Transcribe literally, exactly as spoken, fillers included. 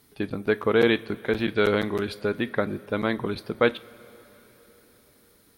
Paketid on dekoreeritud käsitööhõnguliste tikandite ja mänguliste badžidega.